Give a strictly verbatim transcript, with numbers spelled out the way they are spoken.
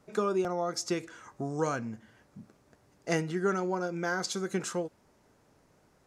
Go to the analog stick, run. And you're going to want to master the control.